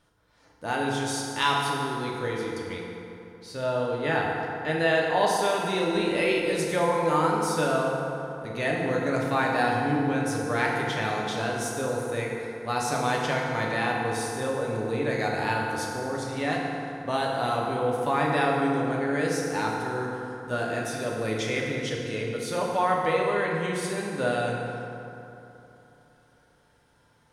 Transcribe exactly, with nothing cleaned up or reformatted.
That is just absolutely crazy to me. So, yeah. And then also the Elite Eight is going on, so again, we're going to find out who wins the bracket challenge. That is still a thing. Last time I checked, my dad was still in the lead. I got to add up the scores yet. But uh, we will find out who the winner is after the N C double A championship game. But so far, Baylor and Houston, the